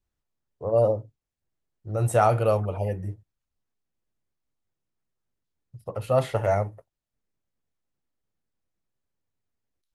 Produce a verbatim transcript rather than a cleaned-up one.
اه، نانسي عجرم والحاجات دي. مش اشرح يا عم.